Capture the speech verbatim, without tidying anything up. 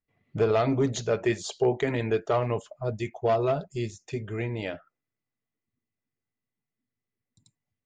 The language that is spoken in the town of Addikwala is Tigrinya.